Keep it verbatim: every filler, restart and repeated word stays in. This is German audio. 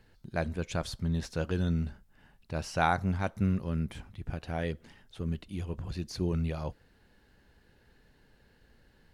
Landwirtschaftsministerinnen das Sagen hatten und die Partei somit ihre Position ja auch